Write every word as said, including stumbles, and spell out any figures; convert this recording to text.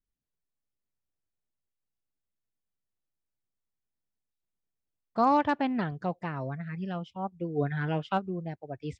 ก็ถ้าเป็นหนังเก่าๆอะนะคะที่เราชอบดูนะคะเราชอบดูแนวประวัติ